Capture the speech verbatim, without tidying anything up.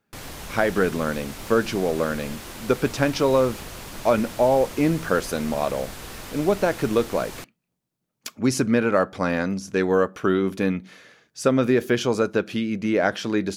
hybrid learning, virtual learning, the potential of an all in-person model, and what that could look like. We submitted our plans. They were approved, and some of the officials at the P E D actually